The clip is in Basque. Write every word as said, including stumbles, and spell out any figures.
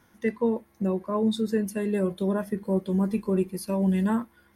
Egiteko daukagun zuzentzaile ortografiko automatikorik ezagunena